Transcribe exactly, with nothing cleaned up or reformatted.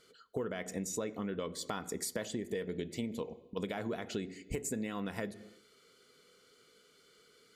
quarterbacks in slight underdog spots, especially if they have a good team total. Well, the guy who actually hits the nail on the head